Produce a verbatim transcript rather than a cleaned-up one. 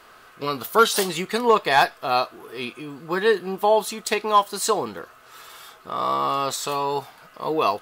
one of the first things you can look at uh, what it involves you taking off the cylinder. Uh, so, oh well.